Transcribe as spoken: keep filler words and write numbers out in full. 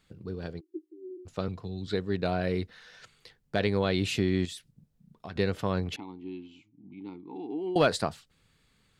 We were having phone calls every day, batting away issues, identifying challenges, you know, all, all that stuff.